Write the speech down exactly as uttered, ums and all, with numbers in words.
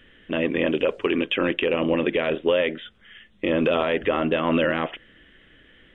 And they ended up putting a tourniquet on one of the guy's legs, and uh, I had gone down there after